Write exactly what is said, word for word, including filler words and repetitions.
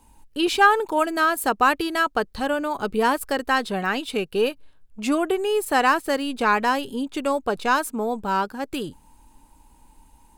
ઈશાનકોણના સપાટીના પત્થરોનો અભ્યાસ કરતાં જણાય છે કે જોડની સરાસરી જાડાઈ ઇંચનો પચાસમો ભાગ હતી.